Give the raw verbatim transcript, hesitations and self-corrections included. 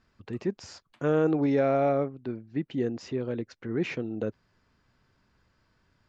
rotated. And we have the V P N C R L expiration that